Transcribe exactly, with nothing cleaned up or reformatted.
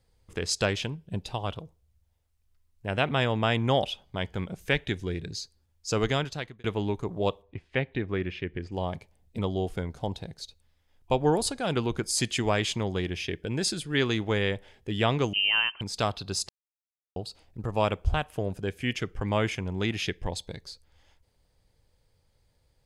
of their station and title. Now that may or may not make them effective leaders, so we're going to take a bit of a look at what effective leadership is like in a law firm context. But we're also going to look at situational leadership, and this is really where the younger lawyers can start to distinguish themselves and provide a platform for their future promotion and leadership prospects.